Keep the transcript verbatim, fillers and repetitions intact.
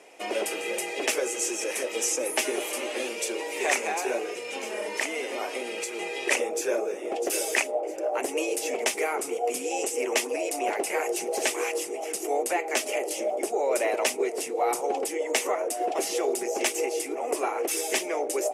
Your presence is a heaven sent gift, you angel, angelic. My angel, angelic. I need you, you got me. Be easy, don't leave me. I got you, just watch me. Fall back, I catch you. You all that, I'm with you. I hold you, you cry. My shoulders, your tissue, don't lie. You know what's